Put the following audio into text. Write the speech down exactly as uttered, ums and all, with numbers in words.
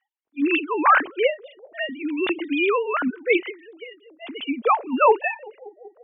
You need to watch it, and you need to be on the basics of this, and you don't know that.